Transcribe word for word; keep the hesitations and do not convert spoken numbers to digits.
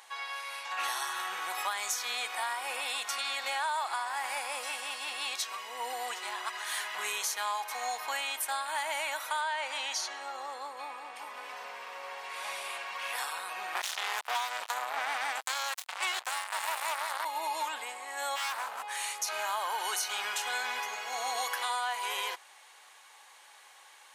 让欢喜代替了哀愁呀，微笑不会再害羞，让时光懂得去倒流，叫青春不开。